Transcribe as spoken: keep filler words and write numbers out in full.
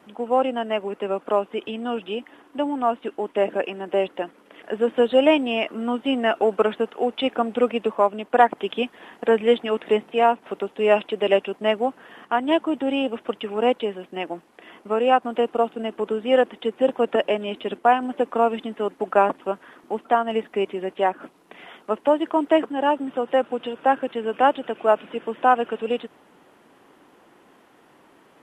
отговори на неговите въпроси и нужди, да му носи утеха и надежда. За съжаление, мнозина обръщат очи към други духовни практики, различни от християнството, стоящи далеч от него, а някой дори и в противоречие с него. Вероятно, те просто не подозират, че църквата е неизчерпаема съкровищница от богатства, останали скрити за тях. В този контекст на размисъл те подчертаха, че задачата, която си поставя католическата